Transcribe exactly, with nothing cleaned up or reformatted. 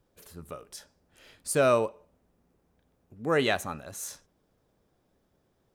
to vote. So we're a yes on this.